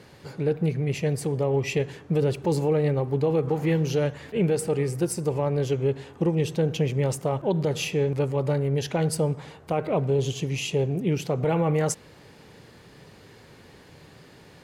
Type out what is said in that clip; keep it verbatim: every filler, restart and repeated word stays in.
letnich miesięcy udało się wydać pozwolenie na budowę, bo wiem, że inwestor jest zdecydowany, żeby również tę część miasta oddać we władanie mieszkańcom, tak aby rzeczywiście już ta brama miasta